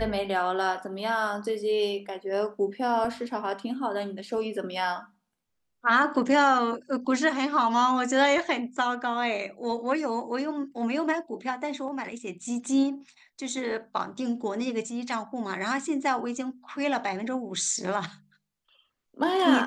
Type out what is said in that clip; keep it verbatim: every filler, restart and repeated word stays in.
没聊了，怎么样？最近感觉股票市场还挺好的，你的收益怎么样？啊，股票呃股市很好吗？我觉得也很糟糕哎。我我有我有我没有买股票，但是我买了一些基金，就是绑定国内一个基金账户嘛。然后现在我已经亏了百分之五十了。妈呀！